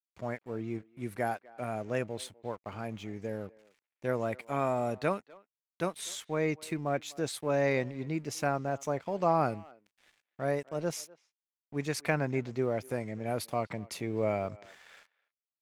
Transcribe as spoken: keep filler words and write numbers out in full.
point where you you've got uh, label support behind you, they're they're like, uh, don't don't sway too much this way, and you need to sound that's like, hold on, right? Let us. We just kind of need to do our thing. I mean, I was talking to uh,